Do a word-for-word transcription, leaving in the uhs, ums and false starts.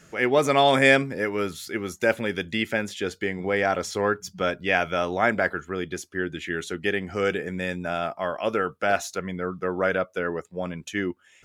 It wasn't all him. It was it was definitely the defense just being way out of sorts. But yeah, the linebackers really disappeared this year. So getting Hood and then uh, our other best, I mean, they're they're right up there with one and two